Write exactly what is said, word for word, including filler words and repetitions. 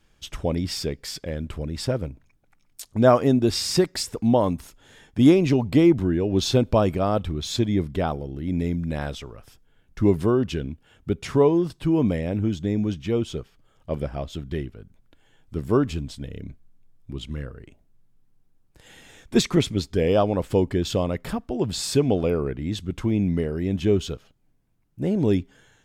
twenty-six and twenty-seven. Now, in the sixth month, the angel Gabriel was sent by God to a city of Galilee named Nazareth, to a virgin betrothed to a man whose name was Joseph, of the house of David. The virgin's name was Mary. This Christmas Day, I want to focus on a couple of similarities between Mary and Joseph. Namely,